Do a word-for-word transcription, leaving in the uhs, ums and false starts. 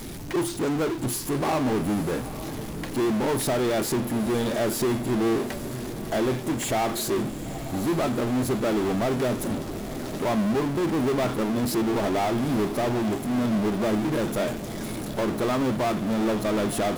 उसके अंदर इस्तिमा मौजूद है कि बहुत सारे ऐसे चीज़ें ऐसे कि वो इलेक्ट्रिक शॉक से ज़िबा करने से पहले वो मर जाते हैं, तो अब मुर्दे को ज़िबा करने से वो हलाल नहीं होता, वो यकीनन मुर्दा ही रहता है। और कलाम पाक में अल्लाह ताला इरशाद